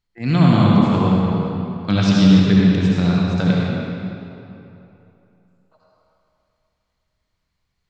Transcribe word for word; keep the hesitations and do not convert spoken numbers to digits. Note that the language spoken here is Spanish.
Eh, no, no, por favor. Con la siguiente pregunta está, está bien.